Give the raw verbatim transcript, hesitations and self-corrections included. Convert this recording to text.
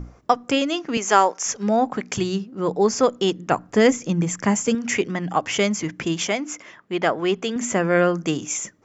Obtaining results more quickly will also aid doctors in discussing treatment options with patients without waiting several days.